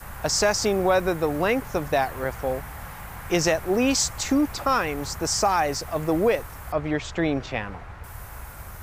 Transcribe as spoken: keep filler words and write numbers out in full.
assessing whether the length of that riffle is at least two times the size of the width of your stream channel.